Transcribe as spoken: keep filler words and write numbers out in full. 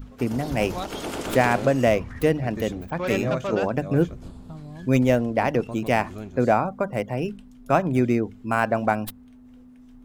tiềm năng này ra bên lề trên hành trình phát triển của đất nước. Nguyên nhân đã được chỉ ra, từ đó có thể thấy có nhiều điều mà đồng bằng